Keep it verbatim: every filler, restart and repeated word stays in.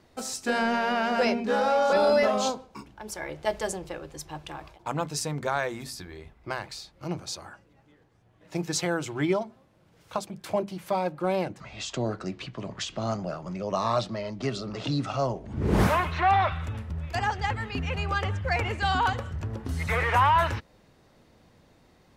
Stand wait, wait, wait, wait. Shh. I'm sorry, that doesn't fit with this pep talk. I'm not the same guy I used to be. Max, none of us are. Think this hair is real? Cost me twenty-five grand. I mean, historically, people don't respond well when the old Oz man gives them the heave-ho. Don't jump! But I'll never meet anyone as great as Oz. You dated Oz?